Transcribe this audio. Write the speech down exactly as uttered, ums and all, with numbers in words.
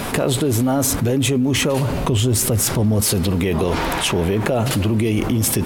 Każdy z nas będzie musiał korzystać z pomocy drugiego człowieka, drugiej instytucji.